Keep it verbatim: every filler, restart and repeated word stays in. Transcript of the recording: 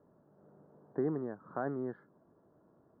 Ты мне хамишь.